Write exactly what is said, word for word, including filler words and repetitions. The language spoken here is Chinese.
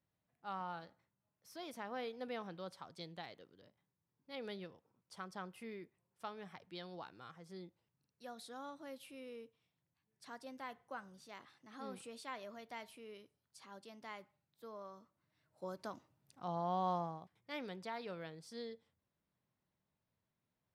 呃，所以才会那边有很多潮间带，对不对？那你们有常常去芳苑海边玩吗？还是有时候会去潮间带逛一下，然后学校也会带去潮间带做活动。哦，那你们家有人是